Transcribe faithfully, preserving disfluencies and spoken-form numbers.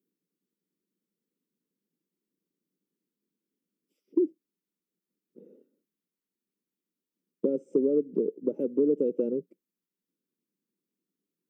بس برضه بحب له تايتانيك.